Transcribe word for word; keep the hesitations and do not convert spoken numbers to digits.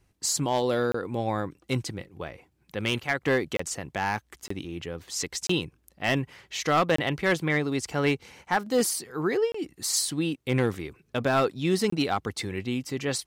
smaller, more intimate way. The main character gets sent back to the age of sixteen. And Straub and N P R's Mary Louise Kelly have this really sweet interview about using the opportunity to just